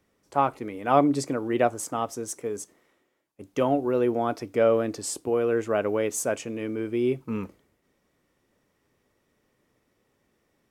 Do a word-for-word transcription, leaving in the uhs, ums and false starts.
talk to me. And I'm just going to read off the synopsis because I don't really want to go into spoilers right away. It's such a new movie. Mm.